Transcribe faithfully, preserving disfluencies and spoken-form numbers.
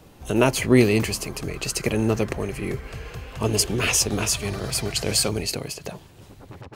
And that's really interesting to me, just to get another point of view on this massive, massive universe in which there are so many stories to tell.